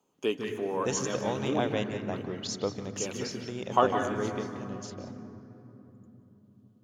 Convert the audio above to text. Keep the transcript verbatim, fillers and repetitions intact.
Take for This is the example, only Huni, Iranian language spoken Kansas, exclusively in the part of Arabian Peninsula.